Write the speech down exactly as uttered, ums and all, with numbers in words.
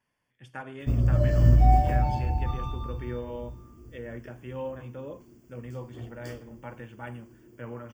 está bien y está menos. Ya, ya tienes tu propio eh, habitación y todo. Lo único que sí es verdad que compartes baño, pero bueno,